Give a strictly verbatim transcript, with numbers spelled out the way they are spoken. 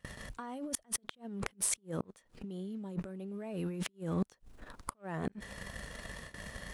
I was as a gem concealed, me my burning ray revealed. Quran.